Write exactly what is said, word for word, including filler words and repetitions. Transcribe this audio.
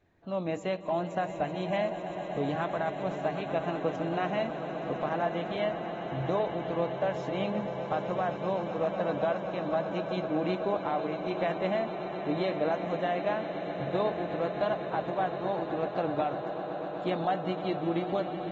में से कौन सा सही है? तो यहाँ पर आपको सही कथन को चुनना है। तो पहला देखिए, दो उत्तरोत्तर श्रृंग अथवा दो उत्तरोत्तर गर्त के मध्य की दूरी को आवृत्ति कहते हैं, तो ये गलत हो जाएगा। दो उत्तरोत्तर अथवा दो उत्तरोत्तर गर्त के मध्य की दूरी को